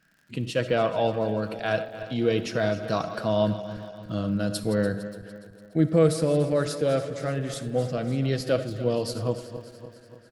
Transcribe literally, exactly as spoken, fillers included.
You can check out all of our work at u a trav dot com. Um, that's where we post all of our stuff. We're trying to do some multimedia stuff as well, so hopefully